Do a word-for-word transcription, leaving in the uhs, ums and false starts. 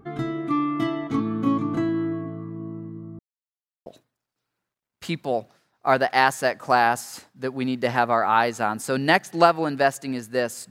People are the asset class that we need to have our eyes on. So next level investing is this.